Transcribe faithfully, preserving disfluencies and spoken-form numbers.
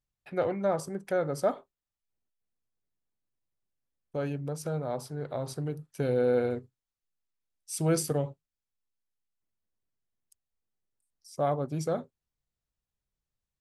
احنا قلنا عاصمة كندا صح؟ طيب مثلا عاصمة عاصمة آه، سويسرا. صعبة دي صح؟